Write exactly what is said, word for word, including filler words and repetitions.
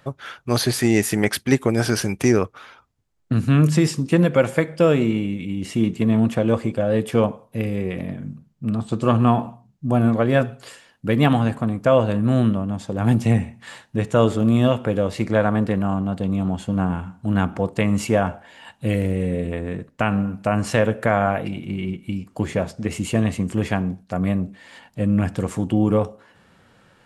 No sé si, si me explico en ese sentido. Ujú, sí, se entiende perfecto y, y sí, tiene mucha lógica. De hecho, eh, nosotros no, bueno, en realidad veníamos desconectados del mundo, no solamente de Estados Unidos, pero sí claramente no, no teníamos una, una potencia eh, tan, tan cerca y, y- y cuyas decisiones influyan también en nuestro futuro.